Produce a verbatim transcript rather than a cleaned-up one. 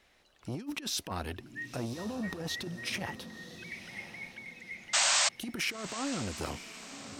You've just spotted a yellow-breasted chat. Keep a sharp eye on it, though.